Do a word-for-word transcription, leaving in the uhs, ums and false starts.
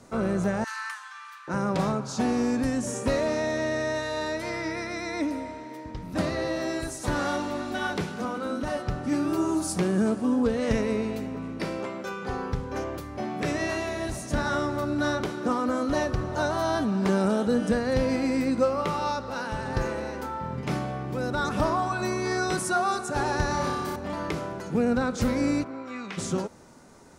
I want you to stay. This time I'm not gonna let you slip away. This time I'm not gonna let another day go by without holding you so tight, without treating you so